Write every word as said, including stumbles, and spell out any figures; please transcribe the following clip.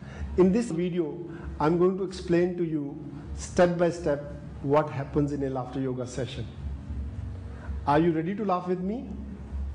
In this video, I'm going to explain to you step by step what happens in a laughter yoga session. Are you ready to laugh with me?